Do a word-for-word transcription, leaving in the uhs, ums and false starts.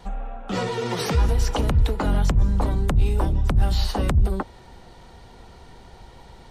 Sabes que tu corazón conmigo me hace